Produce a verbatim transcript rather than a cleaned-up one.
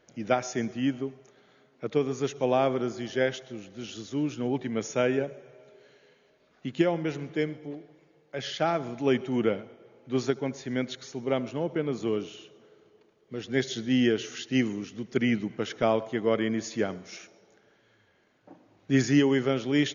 e dá sentido a todas as palavras e gestos de Jesus na última ceia e que é ao mesmo tempo a chave de leitura dos acontecimentos que celebramos não apenas hoje, mas nestes dias festivos do Tríduo Pascal que agora iniciamos. Dizia o evangelista